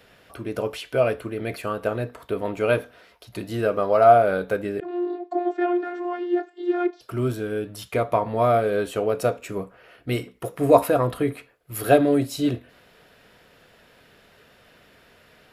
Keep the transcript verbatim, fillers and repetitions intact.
Tous les dropshippers et tous les mecs sur internet pour te vendre du rêve, qui te disent ah ben voilà, euh, t'as des... Comment faire une agence qui close euh, dix K par mois euh, sur WhatsApp, tu vois. Mais pour pouvoir faire un truc vraiment utile,